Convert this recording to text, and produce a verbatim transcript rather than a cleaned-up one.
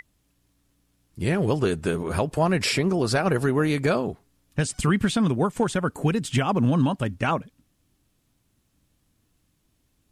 Yeah, well, the, the help wanted shingle is out everywhere you go. Has three percent of the workforce ever quit its job in one month? I doubt it.